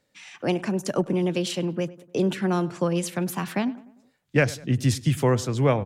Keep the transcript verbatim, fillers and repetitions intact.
when it comes to open innovation with internal employees from Safran? Yes, it is key for us as well.